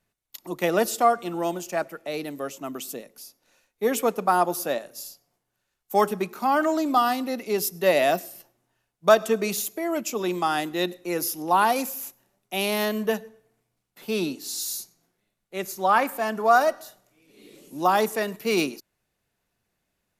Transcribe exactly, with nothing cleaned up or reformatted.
Okay, let's start in Romans chapter eight and verse number six. Here's what the Bible says. For to be carnally minded is death, but to be spiritually minded is life and peace. It's life and what? Peace. Life and peace.